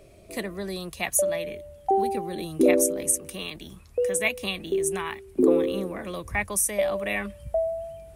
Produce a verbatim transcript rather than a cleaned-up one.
could have really encapsulated, we could really encapsulate some candy. Because that candy is not going anywhere. A little crackle set over there.